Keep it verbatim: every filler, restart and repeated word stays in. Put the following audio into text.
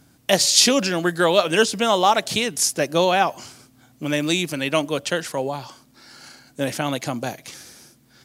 as children, we grow up. There's been a lot of kids that go out when they leave and they don't go to church for a while. Then they finally come back.